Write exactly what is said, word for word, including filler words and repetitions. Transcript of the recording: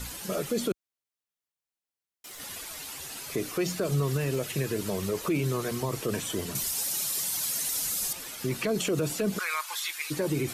Questo che questa non è la fine del mondo, qui non è morto nessuno. Il calcio dà sempre la possibilità di